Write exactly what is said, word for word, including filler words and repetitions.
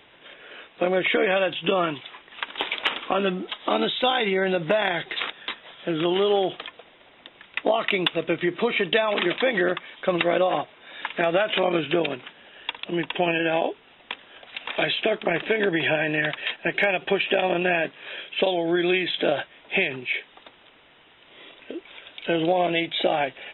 But I'm going to show you how that's done. On the on the side here in the back, there's a little locking clip. If you push it down with your finger, it comes right off. Now that's what I was doing. Let me point it out. I stuck my finger behind there, and I kind of pushed down on that, so it'll release the hinge. There's one on each side.